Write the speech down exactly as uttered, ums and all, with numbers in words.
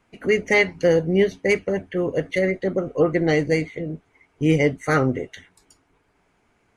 bequeathed the newspaper to a charitable organization he had founded.